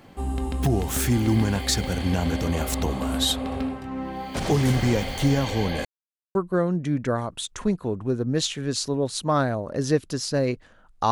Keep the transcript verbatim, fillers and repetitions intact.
Πού οφείλουμε να ξεπερνάμε τον εαυτό μας. Ολυμπιακοί αγώνες. Overgrown dewdrops twinkled with a mischievous little smile as if to say,